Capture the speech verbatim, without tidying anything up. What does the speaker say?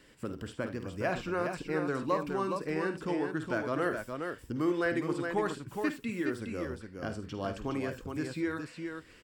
from the perspective of the astronauts and their loved ones and co-workers back on Earth. The moon landing was, of course, fifty years ago, as of July twentieth this year.